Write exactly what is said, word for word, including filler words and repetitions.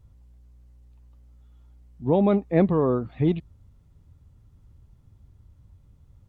Roman Emperor Hadrian